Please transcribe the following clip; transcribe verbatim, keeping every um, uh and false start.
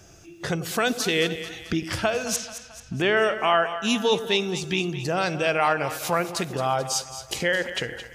confronted because there are evil things being done that are an affront to God's character.